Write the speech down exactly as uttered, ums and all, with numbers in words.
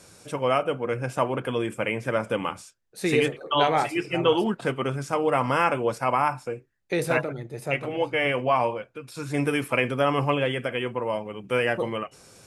chocolate por ese sabor que lo diferencia de las demás. Sí, Sigue exacto, la siendo, base, sigue la siendo base. dulce, pero ese sabor amargo, esa base, o sea, Exactamente, es como exactamente. que, wow, esto se siente diferente. Esta es la mejor galleta que yo he probado, que tú te hayas comido.